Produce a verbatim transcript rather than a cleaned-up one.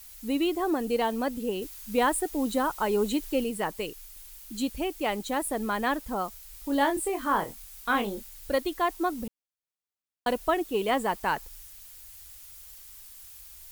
विविध मंदिरांमध्ये व्यासपूजा आयोजित केली जाते, जिथे त्यांच्या सन्मानार्थ फुलांचे हार आणि प्रतिकात्मक भेट अर्पण केल्या जातात.